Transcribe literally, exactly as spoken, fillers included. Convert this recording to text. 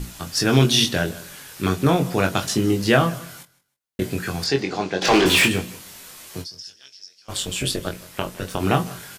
C'est vraiment digital. Maintenant, pour la partie média, il est concurrencé des grandes plateformes de diffusion. Donc ça serait bien que les acteurs sont sur ces plateformes-là.